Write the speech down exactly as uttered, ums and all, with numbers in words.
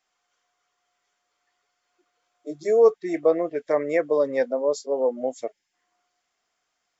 Идиот ты ебанутый, там не было ни одного слова мусор.